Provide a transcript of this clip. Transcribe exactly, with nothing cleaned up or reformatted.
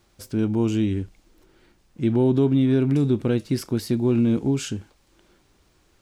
Царствие Божие, ибо удобнее верблюду пройти сквозь игольные уши,